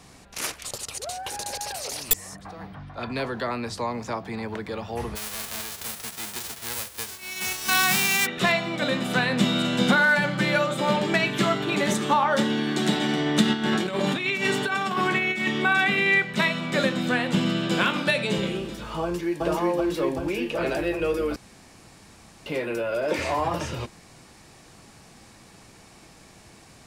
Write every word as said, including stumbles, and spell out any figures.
I've never gone this long without being able to get a hold of it. Pangolin friend, her embryos won't make your penis hard. No, please don't eat my pangolin friend. I'm begging you. one hundred dollars a week? And I didn't know there was Canada. That's awesome.